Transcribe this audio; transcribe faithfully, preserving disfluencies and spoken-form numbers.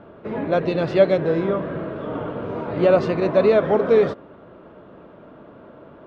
la tenacidad que han tenido, y a la Secretaría de Deportes